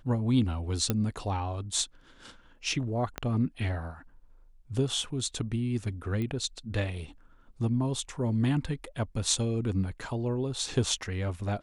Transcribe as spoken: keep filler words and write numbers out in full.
Rowena was in the clouds. She walked on air. This was to be the greatest day, the most romantic episode in the colorless history of that